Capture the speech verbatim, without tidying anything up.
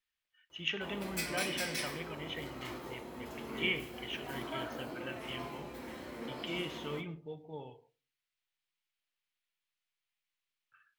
Sí, yo lo tengo muy claro y ya lo charlé con ella y le, le, le expliqué que yo no le quiero hacer perder tiempo y que soy un poco